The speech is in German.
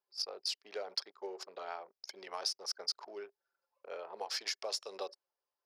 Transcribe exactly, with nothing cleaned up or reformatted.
als Spieler im Trikot. Von daher finden die meisten das ganz cool. Äh, haben auch viel Spaß dann da